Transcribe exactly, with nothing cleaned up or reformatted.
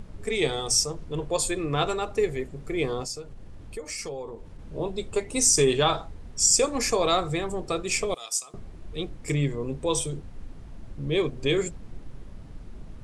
criança, eu não posso ver nada na T V com criança, que eu choro. Onde quer que seja. Se eu não chorar, vem a vontade de chorar, sabe? É incrível, eu não posso... Meu Deus.